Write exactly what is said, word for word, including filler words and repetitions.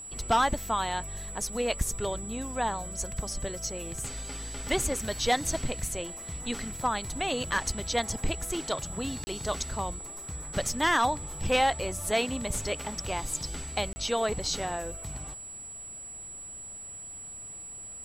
by the fire as we explore new realms and possibilities. This is Magenta Pixie. You can find me at magenta pixie dot weebly dot com. But now, here is Zany Mystic and guest. Enjoy the show.